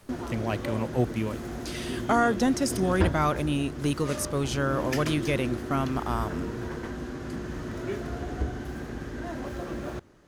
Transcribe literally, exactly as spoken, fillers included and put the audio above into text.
Thing like an opioid. Are dentists worried about any legal exposure, or what are you getting from um,